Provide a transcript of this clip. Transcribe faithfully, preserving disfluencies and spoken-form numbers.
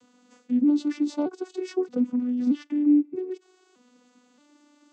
Wie man so schön sagt, auf den Schultern vom Riesen stehen.